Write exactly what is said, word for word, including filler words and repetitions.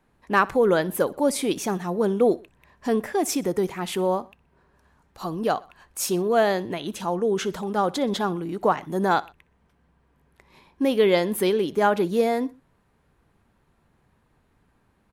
拿破仑走过去向他问路，很客气地对他说：朋友，请问哪一条路是通到镇上旅馆的呢？那个人嘴里叼着烟，